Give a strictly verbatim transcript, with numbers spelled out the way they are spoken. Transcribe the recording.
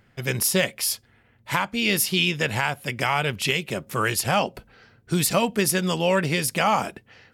And six, happy is he that hath the God of Jacob for his help, whose hope is in the Lord his God,